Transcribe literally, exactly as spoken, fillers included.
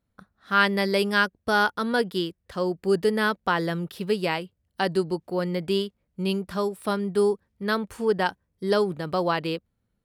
ꯍꯥꯟꯅ ꯂꯩꯉꯥꯛꯄ ꯑꯃꯒꯤ ꯊꯧꯄꯨꯗꯨꯅ ꯄꯥꯜꯂꯝꯈꯤꯕ ꯌꯥꯏ, ꯑꯗꯨꯕꯨ ꯀꯣꯟꯅꯗꯤ ꯅꯤꯡꯊꯧ ꯐꯝꯗꯨ ꯅꯝꯐꯨꯗ ꯂꯧꯅꯕ ꯋꯥꯔꯦꯞ